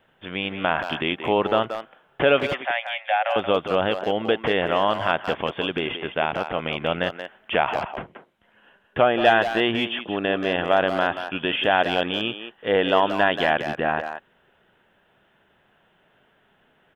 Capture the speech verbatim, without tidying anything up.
زوین محدوده کردان، ترافیک سنگین در آزادراه قم به تهران، حد فاصله بهشت زهرا تا میدان جهاد. تا این لحظه هیچ گونه محور مسدود شریانی اعلام نگردیده است.